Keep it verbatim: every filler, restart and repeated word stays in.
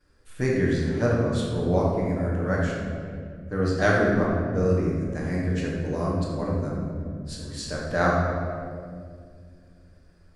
Figures ahead of us were walking in our direction. There was every probability that the handkerchief belonged to one of them, so we stepped out.